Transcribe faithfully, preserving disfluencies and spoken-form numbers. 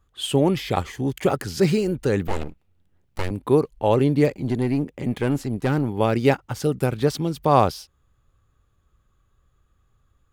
سون شاشوت چھ اکھ ذہین طالب علم۔ تٔمۍ کوٚر آل انڈیا انجینئرنگ انٹرنس امتحان واریاہ اصل درجس منز پاس۔